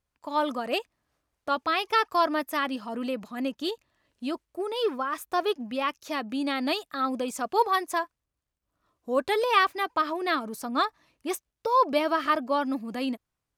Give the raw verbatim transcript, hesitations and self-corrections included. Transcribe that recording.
Call गरेँ, तपाईँका कर्मचारीहरूले भने कि यो कुनै वास्तविक व्याख्याबिना नै आउँदैछ पो भन्छ। होटलले आफ्ना पाहुनाहरूसँग यस्तो व्यवहार गर्नु हुँदैन।